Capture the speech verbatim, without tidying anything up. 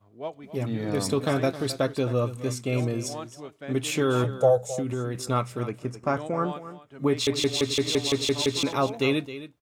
what we Yeah, can do. there's still kind of that perspective of this game is mature, dark shooter. It's not for the kids platform, which which which which which which which an outdated